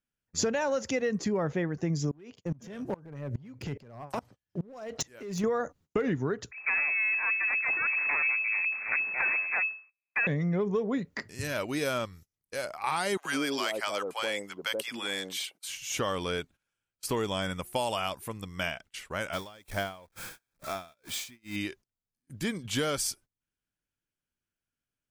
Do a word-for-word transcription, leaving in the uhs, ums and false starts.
So now let's get into our favorite things of the week. And Tim, we're going to have you kick it off. What yeah. is your favorite thing of the week? Yeah, we um, I really Ooh, like how they're playing, playing the, the Becky Lynch, Lynch Charlotte storyline and the fallout from the match. Right, I like how uh, she didn't just